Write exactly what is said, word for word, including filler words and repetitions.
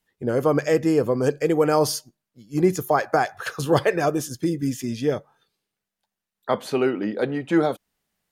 You know, if I'm Eddie, if I'm anyone else, you need to fight back because right now this is P B C's year. Absolutely. And you do have